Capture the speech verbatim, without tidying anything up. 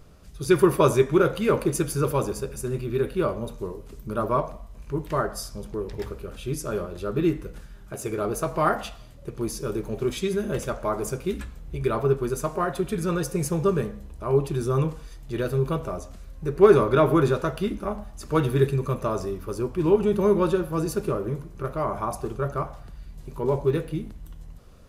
Se você for fazer por aqui, ó, o que, que você precisa fazer? Você, você tem que vir aqui, ó, vamos supor, gravar por partes. Vamos supor, eu coloco aqui, ó, X, aí ó, já habilita. Aí você grava essa parte, depois eu dei control X, né? Aí você apaga essa aqui e grava depois essa parte, utilizando a extensão também, tá? Ou utilizando direto no Camtasia. Depois, ó, gravou, ele já tá aqui, tá? Você pode vir aqui no Camtasia e fazer o upload, ou então eu gosto de fazer isso aqui, ó. Eu venho pra cá, arrasto ele pra cá e coloco ele aqui.